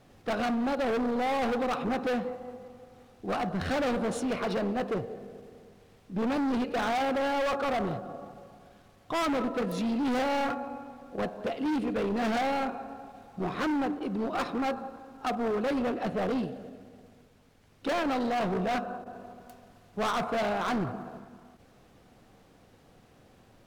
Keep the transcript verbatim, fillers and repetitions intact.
تغمده الله برحمته وأدخله فسيح جنته بمنه تعالى وكرمه، قام بتسجيلها والتأليف بينها محمد ابن أحمد أبو ليلى الأثري، كان الله له وعفى عنه.